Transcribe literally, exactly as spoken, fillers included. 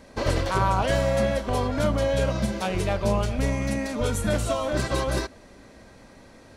Ae, con mi Homero, baila conmigo este sol.